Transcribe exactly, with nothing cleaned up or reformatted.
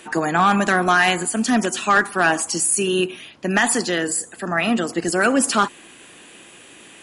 going on with our lives. And sometimes it's hard for us to see the messages from our angels because they're always talking